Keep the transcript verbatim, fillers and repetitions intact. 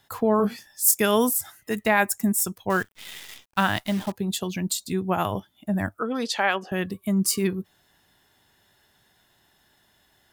core skills that dads can support uh, in helping children to do well in their early childhood into